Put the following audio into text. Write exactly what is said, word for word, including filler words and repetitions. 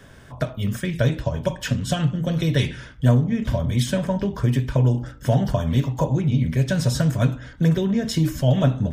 突然飛抵台北松山空軍基地，由於台美雙方都拒絕透露訪台美國國會議員嘅真實身份，令到呢一次訪問無